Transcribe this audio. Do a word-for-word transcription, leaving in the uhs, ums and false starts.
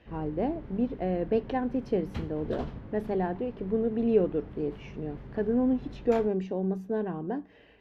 halde bir e, beklenti içerisinde oluyor. Mesela diyor ki bunu biliyordur diye düşünüyor. Kadın onu hiç görmemiş olmasına rağmen